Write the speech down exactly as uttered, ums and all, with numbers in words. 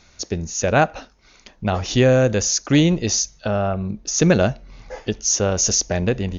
it's been set up. Now here the screen is um, similar. It's uh, suspended in the